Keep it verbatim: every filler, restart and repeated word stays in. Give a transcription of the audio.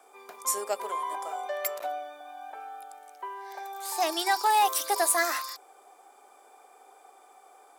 通学路に向かう。セミの声聞くとさ、